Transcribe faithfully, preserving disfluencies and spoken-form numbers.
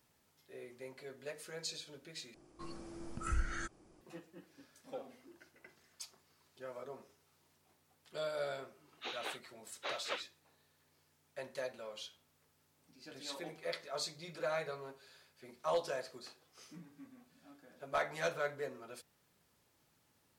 Nee, ik denk uh, Black Francis van de Pixies. Goh. Ja, waarom? Uh, ja, dat vind ik gewoon fantastisch. En tijdloos. Die dus vind ik echt, als ik die draai, dan uh, vind ik altijd goed. Okay. Dat maakt niet uit waar ik ben, maar dat